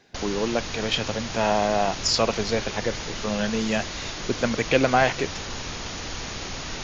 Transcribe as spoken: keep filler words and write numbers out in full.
ويقول لك يا باشا طب انت هتتصرف ازاي في الحاجات الفلانيه، كنت لما تتكلم معاه يحكي